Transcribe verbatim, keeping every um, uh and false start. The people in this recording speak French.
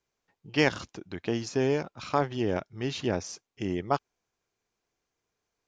Gert De Keyser, Javier Mejías et Martín